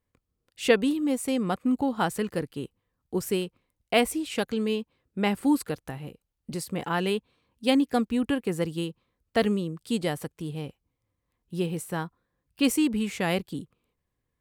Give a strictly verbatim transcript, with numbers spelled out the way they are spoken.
شبیہہ میں سے متن کو حاصل کرکے اسے ایسی شکل میں محفوظ کرتا ہے جس میں آلے یعنی کمپیوٹر کے ذریعے ترمیم کی جا سکتی ہے یہ حصہ کسی بھی شاعر کی